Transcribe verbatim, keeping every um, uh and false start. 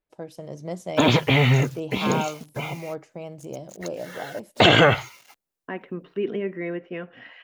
person is missing, they have a more transient way of life. I completely agree with you.